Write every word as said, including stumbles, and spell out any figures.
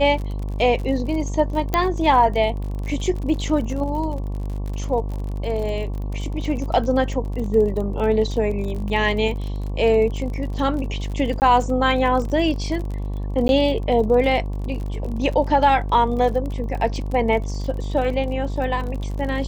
e, üzgün hissetmekten ziyade küçük bir çocuğu çok e, küçük bir çocuk adına çok üzüldüm, öyle söyleyeyim. Yani e, çünkü tam bir küçük çocuk ağzından yazdığı için hani e, böyle bir o kadar anladım çünkü açık ve net sö- söyleniyor, söylenmek istenen